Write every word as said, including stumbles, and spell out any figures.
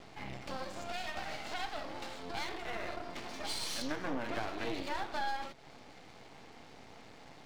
And then I'm gonna got late.